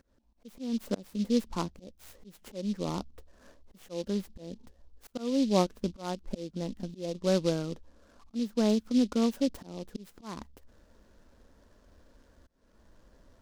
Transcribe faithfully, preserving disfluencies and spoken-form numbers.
His hands thrust into his pockets, his chin dropped, his shoulders bent, slowly walked the broad pavement of the Edgware Road on his way from the girls' hotel to his flat.